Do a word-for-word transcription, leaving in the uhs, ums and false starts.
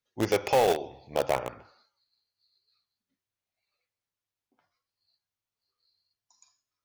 With a pole, madame.